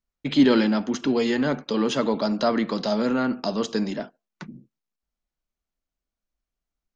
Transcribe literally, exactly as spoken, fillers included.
Bi kirolen apustu gehienak Tolosako Kantabriko tabernan adosten dira.